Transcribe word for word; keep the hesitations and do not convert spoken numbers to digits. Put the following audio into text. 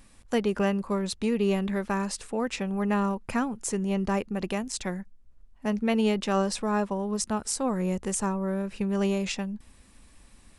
Lady Glencore's beauty and her vast fortune were now counts in the indictment against her, and many a jealous rival was not sorry at this hour of humiliation.